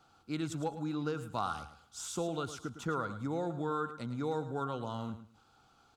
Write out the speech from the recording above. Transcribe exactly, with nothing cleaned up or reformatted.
It is what we live by. Sola Scriptura, your word and your word alone.